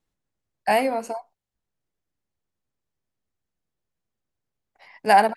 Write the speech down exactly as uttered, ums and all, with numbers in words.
ايوه صح. لا انا